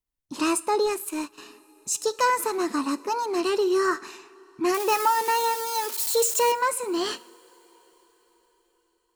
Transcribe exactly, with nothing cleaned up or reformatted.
ラストリアス、指揮官様が楽になれるよう、何でもお悩みお聞きしちゃいますね。